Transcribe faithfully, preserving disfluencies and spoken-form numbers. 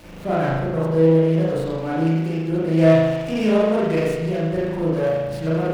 faanka noqday dhalinyarada Soomaaliyeed ee doonaya inay horumar gaarsiiyaan dalkooda isla